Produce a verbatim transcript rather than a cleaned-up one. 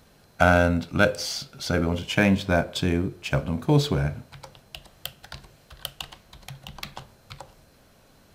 and let's say we want to change that to Cheltenham Courseware.